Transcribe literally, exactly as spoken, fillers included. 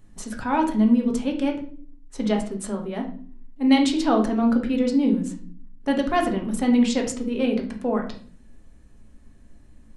Missus Carleton and we will take it, suggested Sylvia, and then she told him Uncle Peter's news, that the president was sending ships to the aid of the fort.